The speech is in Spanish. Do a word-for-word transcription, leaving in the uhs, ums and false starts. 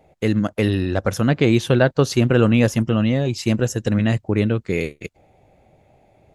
el, ma- el- la persona que hizo el acto siempre lo niega, siempre lo niega y siempre se termina descubriendo que